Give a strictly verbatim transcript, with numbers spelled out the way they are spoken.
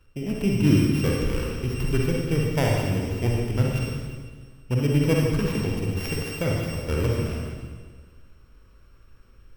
What they do, sir, is to present their thoughts in the fourth dimension, when they become crucible to the sixth sense of their listener.